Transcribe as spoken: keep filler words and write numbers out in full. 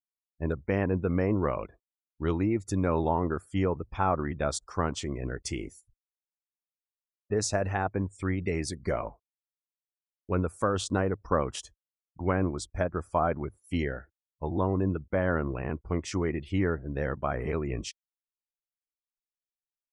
and abandoned the main road, relieved to no longer feel the powdery dust crunching in her teeth. This had happened three days ago. When the first night approached, Gwen was petrified with fear, alone in the barren land punctuated here and there by aliens.